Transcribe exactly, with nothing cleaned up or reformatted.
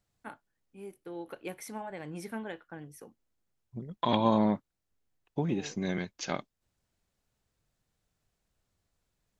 あ、えっと、が屋久島までがにじかんぐらいかかるんですよ。ああ、遠いでそう、すね、めっちゃ。